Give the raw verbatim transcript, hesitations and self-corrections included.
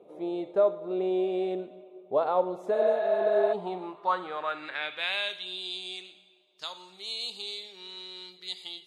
في تضليل وأرسل إليهم طيرا أبابيل ترميهم بحجارة